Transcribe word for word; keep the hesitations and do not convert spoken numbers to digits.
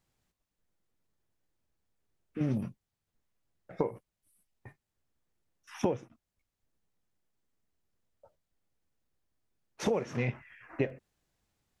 うん。そう、そうです。そうですね。で、